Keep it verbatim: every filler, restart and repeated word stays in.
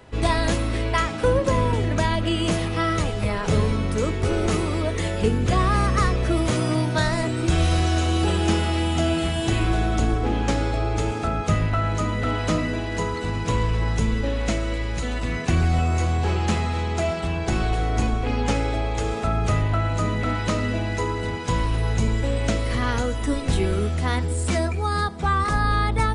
Tak ku berbagi hanya untukku hingga aku mati. Kau tunjukkan semua